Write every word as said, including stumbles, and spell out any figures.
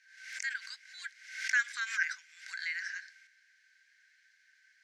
แต่หนูก็พูดตามความหมายของบทเลยนะคะ